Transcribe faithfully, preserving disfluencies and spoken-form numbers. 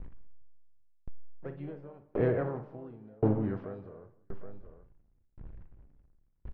Like, you guys don't ever fully know who your friends are. Your friends are.